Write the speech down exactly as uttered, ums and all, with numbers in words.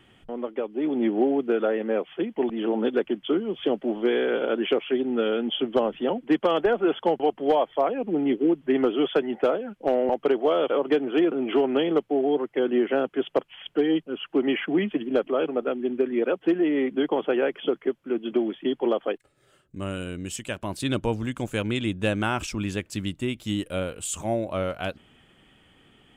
On a regardé au niveau de la M R C pour les journées de la culture si on pouvait aller chercher une, une subvention. Dépendant de ce qu'on va pouvoir faire au niveau des mesures sanitaires, on, on prévoit organiser une journée là, pour que les gens puissent participer. Souper Choui, Sylvie Lapierre ou Mme Linda Lirette, c'est les deux conseillères qui s'occupent là, du dossier pour la fête. Euh, M. Carpentier n'a pas voulu confirmer les démarches ou les activités qui euh, seront euh, à